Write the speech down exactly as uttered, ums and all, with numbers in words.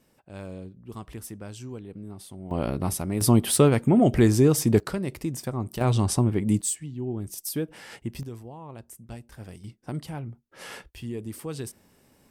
euh, remplir ses bajoux, aller l'amener dans, son, euh, dans sa maison et tout ça. Avec moi, mon plaisir, c'est de connecter différentes cages ensemble avec des tuyaux, ainsi de suite, et puis de voir la petite bête travailler. Ça me calme. Puis euh, des fois, j'essaie